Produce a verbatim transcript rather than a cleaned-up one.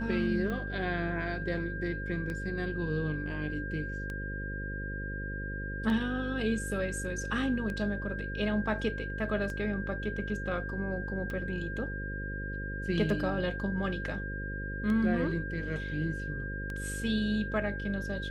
pedido ah, de, al- de prendas en algodón, Aritex. Ah, eso, eso, eso. Ay, no, ya me acordé. Era un paquete. ¿Te acuerdas que había un paquete que estaba como, como perdidito? Que tocaba Sí, hablar con Mónica. la del Ujú. Inti rapidísimo. Sí, para que nos ayude.